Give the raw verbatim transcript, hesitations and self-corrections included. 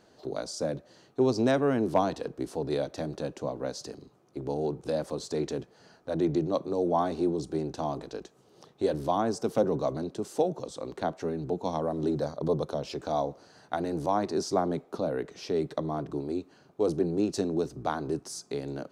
West said he was never invited before they attempted to arrest him. Igboho therefore stated that he did not know why he was being targeted. He advised the federal government to focus on capturing Boko Haram leader Abubakar Shekau and invite Islamic cleric Sheikh Ahmad Gumi, who has been meeting with bandits in